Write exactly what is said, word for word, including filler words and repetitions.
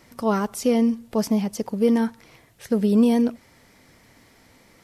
Kroatien, Bosnien-Herzegowina, Slowenien.